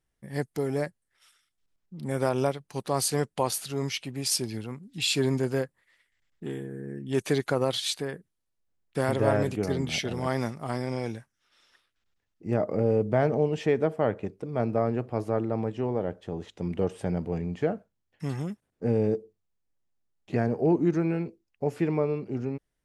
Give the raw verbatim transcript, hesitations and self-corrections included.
Hep böyle ne derler potansiyelimi hep bastırıyormuş gibi hissediyorum. İş yerinde de e, yeteri kadar işte değer Değer vermediklerini görme, düşünüyorum. evet. Aynen, aynen öyle. Ya e, ben onu şeyde fark ettim. Ben daha önce pazarlamacı olarak çalıştım dört sene boyunca. Hı hı. E, Yani o ürünün, o firmanın ürünü